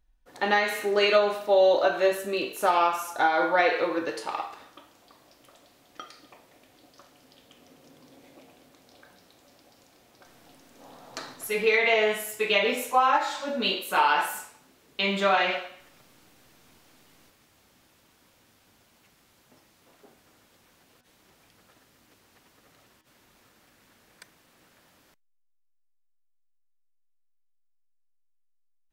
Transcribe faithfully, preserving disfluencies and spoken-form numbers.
a nice ladle full of this meat sauce uh, right over the top. So here it is, spaghetti squash with meat sauce. Enjoy.